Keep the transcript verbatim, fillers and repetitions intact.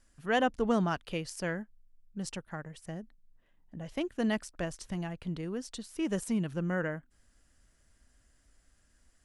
"I've read up the Wilmot case, sir," Mister Carter said, "and I think the next best thing I can do is to see the scene of the murder."